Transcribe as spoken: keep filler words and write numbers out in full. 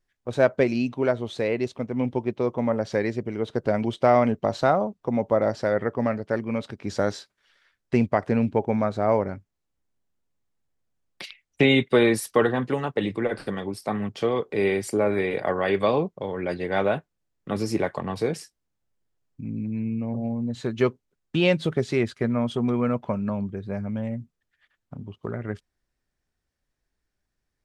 O sea, películas o series, cuéntame un poquito de como las series y películas que te han gustado en el pasado, como para saber recomendarte algunos que quizás te impacten un poco más ahora. Sí, pues por ejemplo, una película que me gusta mucho es la de Arrival o La Llegada. No sé si la conoces. No, no sé, yo pienso que sí, es que no soy muy bueno con nombres, déjame buscar la